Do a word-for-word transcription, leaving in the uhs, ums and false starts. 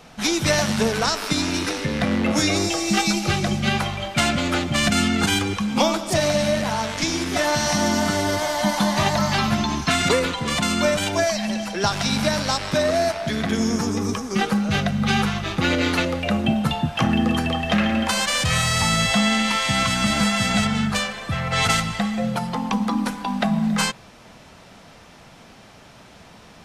Rivière de la vie, oui. Montez la rivière. Oui, oui, oui. La rivière, la paix, doudou.